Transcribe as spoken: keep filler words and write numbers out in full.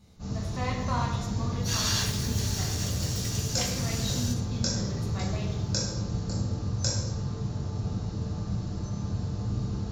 The third barge is boarded by the center. Decorations influenced by legend.